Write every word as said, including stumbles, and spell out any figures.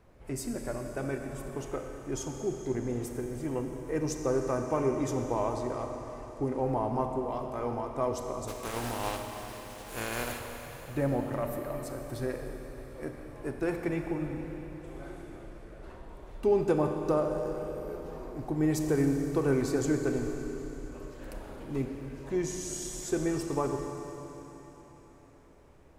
Ei silläkään ole mitään merkitystä, koska jos on kulttuuriministeri, niin silloin edustaa jotain paljon isompaa asiaa kuin omaa makuaan tai omaa taustaansa tai omaa ää, demografiaansa. Että, se, et, että ehkä niin kuin tuntematta kun ministerin todellisia syitä, niin, niin kyllä se minusta vaikuttaa